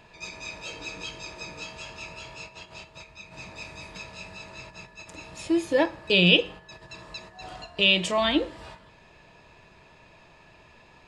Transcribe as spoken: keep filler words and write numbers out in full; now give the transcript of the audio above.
This is a A, A drawing.